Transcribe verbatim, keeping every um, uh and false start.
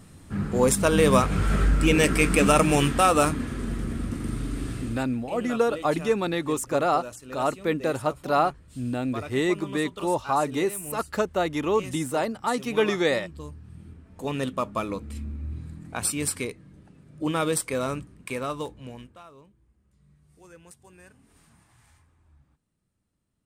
o esta leva tiene que quedar montada. ನನ್ modular ಅಡ್ಗೆ ಮನೆಗೋಸ್ಕರ carpenter ಹತ್ರ ನಂಗ್ ಹೇಗ್ ಬೇಕೋ ಹಾಗೆ ಸಖತ್ತಾಗಿರೋ ಡಿಸೈನ್ ಆಯ್ಕೆಗಳಿವೆ. Con el papalote. Así es que una vez quedan, quedado montado, podemos poner